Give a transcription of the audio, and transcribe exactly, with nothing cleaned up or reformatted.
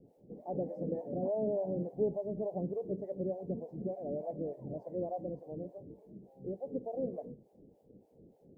hasta que se me trabó, me pude pasar solo Juan Cruz, pensé que perdía muchas posiciones, la verdad que la saqué barata en ese momento, y después fue horrible.